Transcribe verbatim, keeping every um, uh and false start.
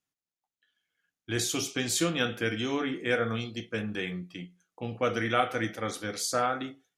Le sospensioni anteriori erano indipendenti, con quadrilateri trasversali